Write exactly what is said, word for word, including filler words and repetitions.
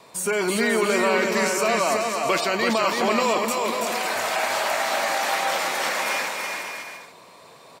חסר לי ולרעייתי שרה בשנים האחרונות